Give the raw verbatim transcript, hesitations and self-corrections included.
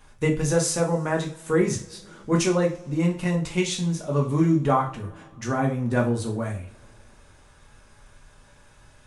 They possess several magic phrases, which are like the incantations of a voodoo doctor driving devils away.